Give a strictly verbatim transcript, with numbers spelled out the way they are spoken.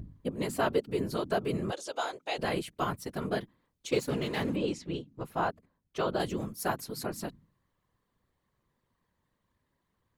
इब्न साबित बिन जोता बिन मरज़बान, पैदाइश पाँच सितंबर छः सौ निन्यानवे ईस्वी, वफ़ात चौदह जून सात सौ सड़सठ।